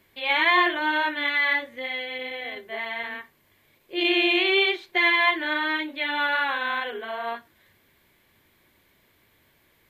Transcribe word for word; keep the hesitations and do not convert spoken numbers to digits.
jelmezőbe, Isten angyala.